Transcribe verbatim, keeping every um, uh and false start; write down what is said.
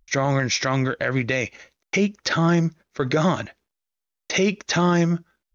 stronger and stronger every day. Take time for God. Take time